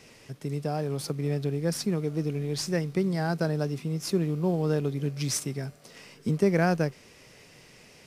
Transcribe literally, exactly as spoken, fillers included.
in Italia, lo stabilimento di Cassino, che vede l'università impegnata nella definizione di un nuovo modello di logistica integrata